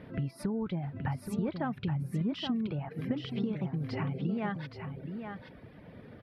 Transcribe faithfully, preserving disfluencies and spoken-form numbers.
Episode basiert auf den Wünschen der fünfjährigen Thalia